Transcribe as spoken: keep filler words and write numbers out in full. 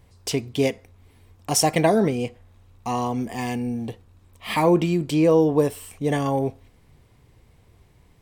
to get a second army, um, and how do you deal with, you know,